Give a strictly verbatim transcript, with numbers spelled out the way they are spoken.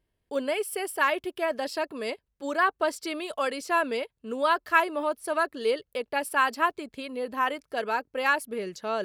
उन्नैस सए साठि के दशकमे पूरा पश्चिमी ओडिशामे नुआखाई महोत्सवक लेल एकटा साझा तिथि निर्धारित करबाक प्रयास भेल छल।